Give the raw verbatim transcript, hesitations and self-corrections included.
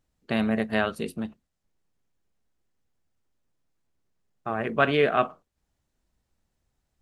है मेरे ख्याल से इसमें। हाँ, एक बार ये आप